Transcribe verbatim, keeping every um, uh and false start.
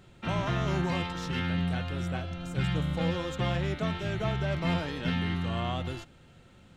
Oh, what sheep and cat was that? Says the foals right on the road, they're mine and me father's.